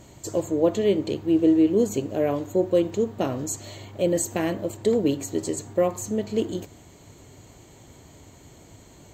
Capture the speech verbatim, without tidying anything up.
of water intake, we will be losing around four point two pounds in a span of two weeks, which is approximately equal